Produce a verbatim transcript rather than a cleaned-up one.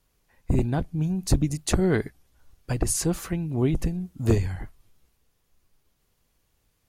He did not mean to be deterred by the suffering written there.